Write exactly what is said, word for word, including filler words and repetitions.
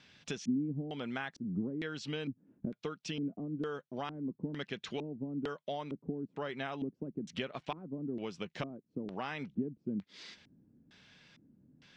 to Nieholm and Max Greiersman at thirteen under. Ryan McCormick at twelve under on the course right now. Looks like it's get a five under was the cut. So Ryan Gibson